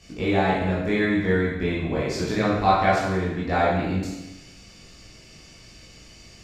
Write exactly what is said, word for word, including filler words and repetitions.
A I in a very, very big way. So today on the podcast, we're going to be diving into